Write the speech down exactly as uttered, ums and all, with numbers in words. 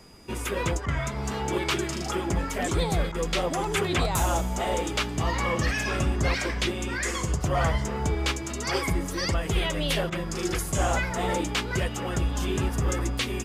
What do you do when Cabby turn your lover to my op? Ayy, I'm rolling clean up a bean in the drop. Voices in my head telling me to stop. Ayy, got twenty G's for the key.